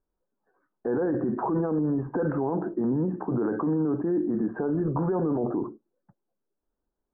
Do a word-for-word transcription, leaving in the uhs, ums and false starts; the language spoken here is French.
Elle a été première ministre adjointe et ministre de la Communauté et des Services gouvernementaux.